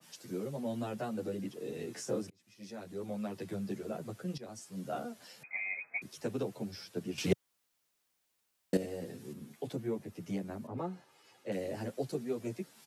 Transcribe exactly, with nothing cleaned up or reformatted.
araştırıyorum ama onlardan da böyle bir e, kısa özgeçmiş rica ediyorum. Onlar da gönderiyorlar. Bakınca aslında e, kitabı da okumuş da bir e, otobiyografi diyemem ama e, hani otobiyografik